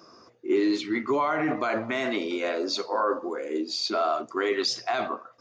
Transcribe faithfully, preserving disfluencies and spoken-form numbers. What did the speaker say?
is regarded by many as Uruguay's uh, greatest ever.